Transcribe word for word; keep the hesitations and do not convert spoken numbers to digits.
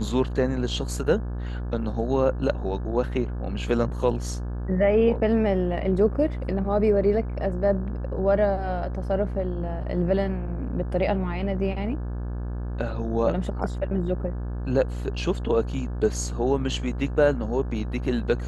منظور تاني للشخص ده، ان هو لا، هو جواه خير، هو مش فيلن خالص. زي هو فيلم ال- الجوكر اللي هو بيوري لك اسباب ورا تصرف ال- الفيلن بالطريقه المعينه دي يعني. هو ولا مش شفتش فيلم الجوكر؟ لا، ف- شفته اكيد، بس هو مش بيديك بقى ان هو بيديك الباك